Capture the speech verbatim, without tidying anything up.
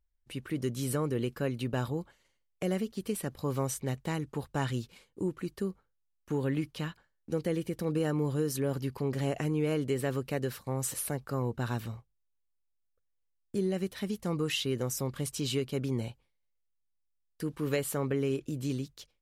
Depuis plus de dix ans de l'école du barreau, elle avait quitté sa Provence natale pour Paris, ou plutôt pour Lucas, dont elle était tombée amoureuse lors du congrès annuel des avocats de France cinq ans auparavant. Il l'avait très vite embauchée dans son prestigieux cabinet. Tout pouvait sembler idyllique